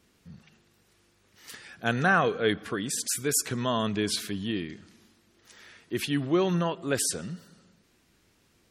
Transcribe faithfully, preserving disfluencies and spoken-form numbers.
And now, O priests, this command is for you. If you will not listen,